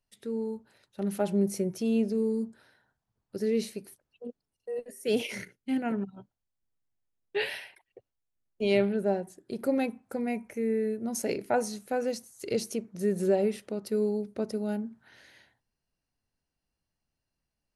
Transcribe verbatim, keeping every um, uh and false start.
isto já não faz muito sentido, outras vezes fico feliz. Sim, é normal. Sim, é verdade. E como é que como é que não sei, fazes fazes este este tipo de desejos para o teu para o teu ano?